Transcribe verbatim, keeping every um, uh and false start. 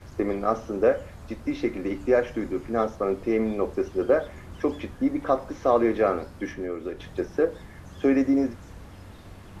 sisteminin aslında ciddi şekilde ihtiyaç duyduğu finansmanın temin noktasında da çok ciddi bir katkı sağlayacağını düşünüyoruz açıkçası. Söylediğiniz